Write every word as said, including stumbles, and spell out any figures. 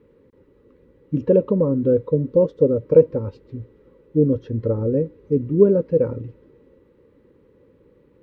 Il telecomando è composto da tre tasti, uno centrale e due laterali.